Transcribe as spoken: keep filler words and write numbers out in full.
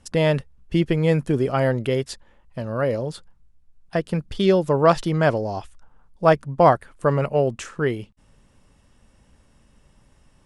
stand peeping in through the iron gates and rails, I can peel the rusty metal off, like bark from an old tree.